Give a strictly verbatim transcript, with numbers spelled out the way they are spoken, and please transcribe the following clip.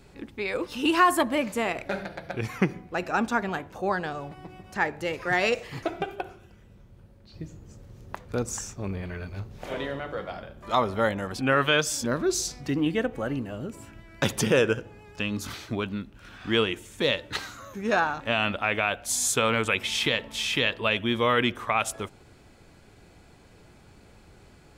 view. He has a big dick. Like, I'm talking like porno type dick, right? Jesus. That's on the internet now. What do you remember about it? I was very nervous. Nervous? Nervous? Didn't you get a bloody nose? I did. Things wouldn't really fit. Yeah. And I got so, and I was like, shit, shit, like we've already crossed the